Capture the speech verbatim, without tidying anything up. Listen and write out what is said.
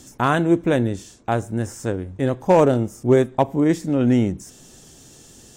and replenish as necessary in accordance with operational needs.